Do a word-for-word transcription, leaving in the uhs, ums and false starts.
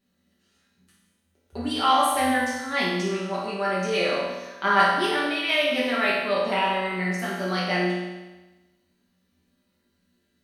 We all spend our time doing what we wanna do. Uh, you know, maybe I didn't get the right quilt pattern or something like that, and